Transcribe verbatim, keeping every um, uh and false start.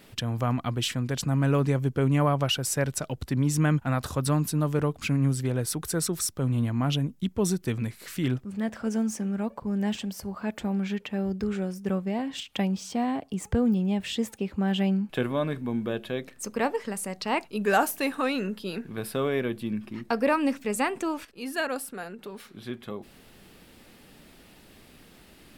Życzę Wam, aby świąteczna melodia wypełniała Wasze serca optymizmem, a nadchodzący nowy rok przyniósł wiele sukcesów, spełnienia marzeń i pozytywnych chwil. W nadchodzącym roku naszym słuchaczom życzę dużo zdrowia, szczęścia i spełnienia wszystkich marzeń. Czerwonych bombeczek, cukrowych laseczek, iglastej choinki, wesołej rodzinki, ogromnych prezentów i zarosmentów życzą